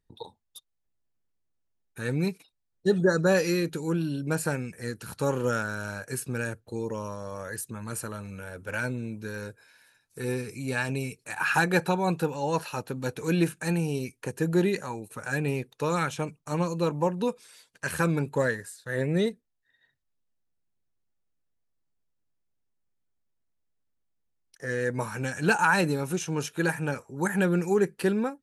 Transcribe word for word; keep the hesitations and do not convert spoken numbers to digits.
فاهمني؟ تبدأ بقى ايه تقول مثلا إيه تختار آه، اسم لاعب كورة، اسم مثلا براند، آه، يعني حاجة طبعا تبقى واضحة، تبقى تقول لي في انهي كاتيجوري او في انهي قطاع عشان انا اقدر برضو اخمن كويس. فاهمني؟ آه، ما احنا لا عادي، ما فيش مشكلة، احنا واحنا بنقول الكلمة